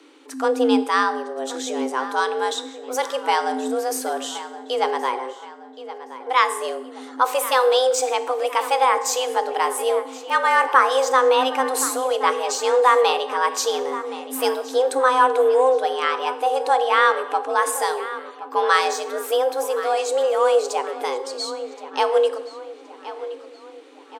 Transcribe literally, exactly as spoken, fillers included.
continental e duas regiões autónomas, os arquipélagos dos Açores e da Madeira. Brasil. Oficialmente, República Federativa do Brasil é o maior país da América do Sul e da região da América Latina, sendo o quinto maior do mundo em área territorial e população, com mais de duzentos e dois milhões de habitantes. É o único